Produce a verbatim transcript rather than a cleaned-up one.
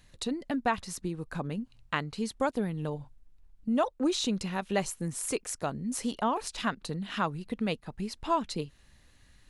Upton and Battersby were coming, and his brother-in-law. Not wishing to have less than six guns, he asked Hampton how he could make up his party.